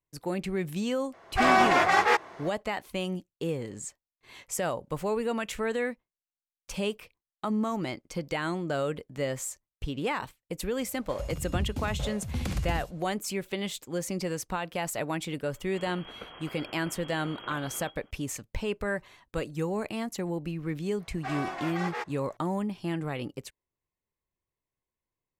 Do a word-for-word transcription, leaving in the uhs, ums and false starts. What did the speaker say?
is going to reveal to you what that thing is. So before we go much further, take a moment to download this P D F. It's really simple. It's a bunch of questions that once you're finished listening to this podcast, I want you to go through them. You can answer them on a separate piece of paper, but your answer will be revealed to you in your own handwriting. It's